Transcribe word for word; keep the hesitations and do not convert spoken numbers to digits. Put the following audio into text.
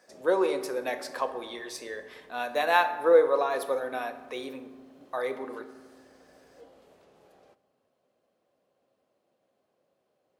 really into the next couple years here. Uh, then that really relies whether or not they even are able to re